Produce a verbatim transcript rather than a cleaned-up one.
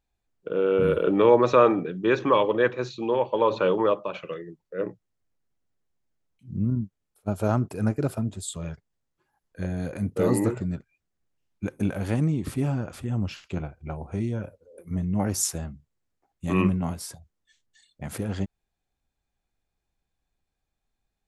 آه، ان هو مثلا بيسمع اغنيه تحس ان هو خلاص هيقوم يقطع شرايين، فاهم؟ مم. ففهمت انا كده، فهمت السؤال. آه انت فاهمني؟ قصدك ان ال- الاغاني فيها فيها مشكله لو هي من نوع السام. يعني إيه من امم. نوع السام؟ يعني في اغاني